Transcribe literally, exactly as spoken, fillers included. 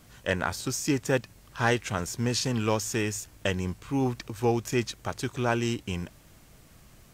and associated high transmission losses and improved voltage, particularly in